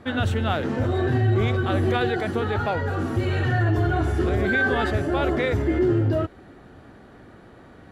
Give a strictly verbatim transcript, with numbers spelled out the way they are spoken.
Nacional y alcalde Cantón de Pauta. Nos dirigimos hacia el parque.